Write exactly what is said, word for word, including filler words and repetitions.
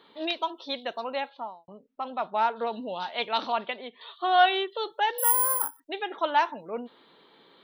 นี่ต้องคิด เดี๋ยวต้องเรียกซ้อม ต้องแบบว่ารวมหัวเอกละครกันอีก เฮ้ย ตื่นเต้นน่ะ นี่เป็นคนแรกของรุ่น